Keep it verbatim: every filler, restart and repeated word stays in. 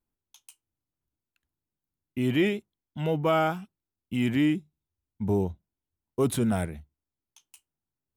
Iri mụbaa iri bụ otu narị.